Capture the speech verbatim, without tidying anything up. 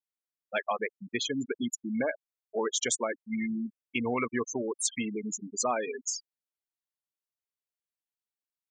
Like, are there conditions that need to be met? Or it's just like you, in all of your thoughts, feelings, and desires,